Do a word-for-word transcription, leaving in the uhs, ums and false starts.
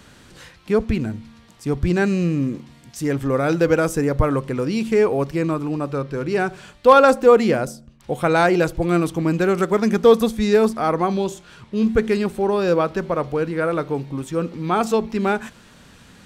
¿Qué opinan? Si opinan si el floral de veras sería para lo que lo dije o tienen alguna otra teoría. Todas las teorías, ojalá y las pongan en los comentarios. Recuerden que todos estos videos armamos un pequeño foro de debate para poder llegar a la conclusión más óptima.